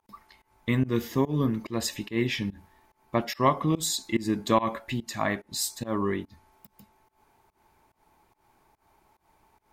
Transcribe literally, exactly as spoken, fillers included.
In the Tholen classification, Patroclus is a dark P-type asteroid.